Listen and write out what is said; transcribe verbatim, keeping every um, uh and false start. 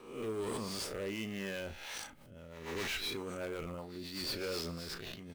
настроение больше всего, наверное, у людей связаны с какими-то